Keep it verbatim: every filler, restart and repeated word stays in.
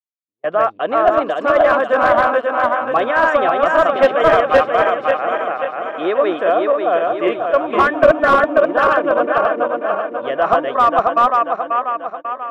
यदा अनेन अन्याः जनाः मया संस्कृतया एवं तिक्तं भाण्डं यदा